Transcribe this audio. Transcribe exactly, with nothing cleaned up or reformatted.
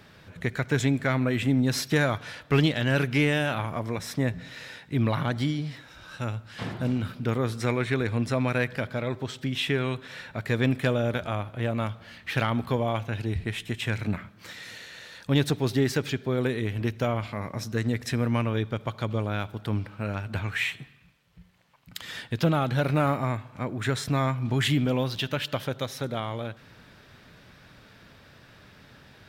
ke Kateřinkám na Jižním Městě a plní energie a, a vlastně i mládí. Ten dorost založili Honza Marek a Karel Pospíšil a Kevin Keller a Jana Šrámková, tehdy ještě Černá. O něco později se připojili i Dita a Zdeněk Cimrmanovi, Pepa Kabele a potom další. Je to nádherná a, a úžasná boží milost, že ta štafeta se dále